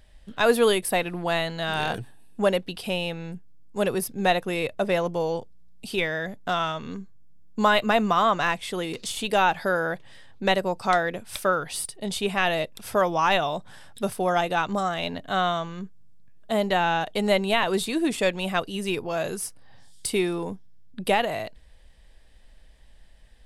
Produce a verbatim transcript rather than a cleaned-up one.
I was really excited when uh, yeah. when it became when it was medically available here. Um, my my mom actually she got her medical card first, and she had it for a while before I got mine. Um, and uh, and then yeah, it was you who showed me how easy it was to get it.